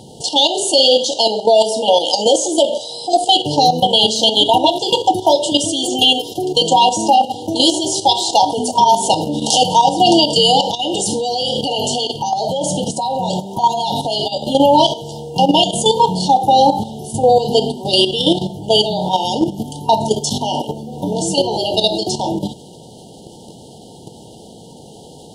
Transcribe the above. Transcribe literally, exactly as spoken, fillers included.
thyme, sage, and rosemary. And this is a perfect combination. You don't have to get the poultry seasoning, the dry stuff. Use this fresh stuff. It's awesome. And all I'm going to do, I'm just really going to take all of this because I want all that flavor. You know what? I might save a couple for the gravy later on of the thyme. I'm going to save a little bit of the thyme.